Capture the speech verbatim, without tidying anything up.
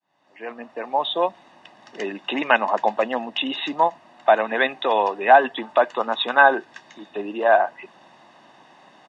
Realmente hermoso, el clima nos acompañó muchísimo para un evento de alto impacto nacional y te diría